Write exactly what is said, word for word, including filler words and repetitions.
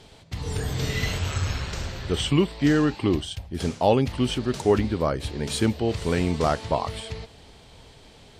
The Sleuth Gear Recluse is an all-inclusive recording device in a simple plain black box.